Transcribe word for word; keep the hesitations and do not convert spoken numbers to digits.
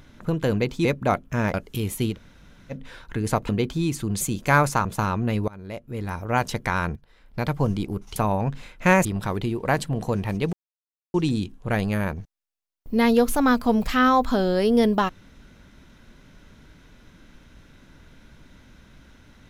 เพิ่มเติมได้ที่ เว็บ ดอท อาร์ ดอท เอ ซี ดอท เน็ต หรือสอบถามได้ที่ศูนย์ สี่ เก้า สาม สามในวันและเวลาราชการณัฐพล ดีอุด สอง ห้า ทีมข่าววิทยุราชมงคลธัญบุรีรายงานนายกสมาคมข้าวเผยเงินบาท